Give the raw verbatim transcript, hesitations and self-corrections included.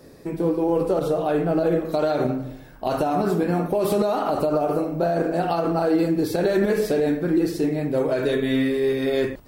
Tolu ortası aynalayıp kararın. Atamız benim kosula, atalardan bärine arnayı endi selam et, selam bir yesin endi o edemet.